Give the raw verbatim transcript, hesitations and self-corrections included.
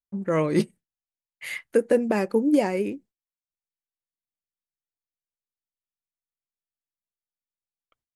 Rồi, tôi tin bà cũng vậy.